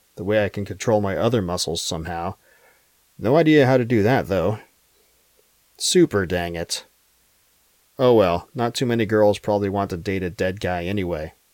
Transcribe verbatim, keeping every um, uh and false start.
the way I can control my other muscles somehow. No idea how to do that, though. Super, dang it. Oh well, not too many girls probably want to date a dead guy anyway.